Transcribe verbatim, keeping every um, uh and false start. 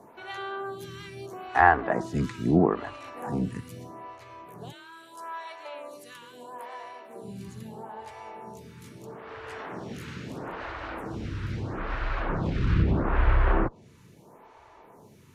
And I think you were meant behind it.